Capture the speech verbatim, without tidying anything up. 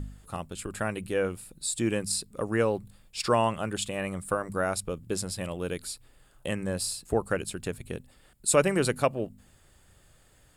accomplish. We're trying to give students a real strong understanding and firm grasp of business analytics in this four-credit certificate. So I think there's a couple